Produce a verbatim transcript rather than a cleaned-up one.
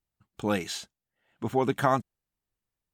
place before the con